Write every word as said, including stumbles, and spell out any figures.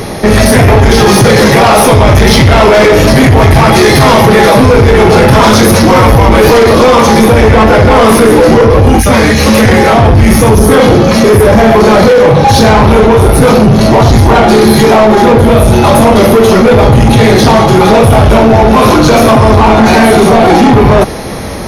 I don't want much, just on my mind, hands is like a universe.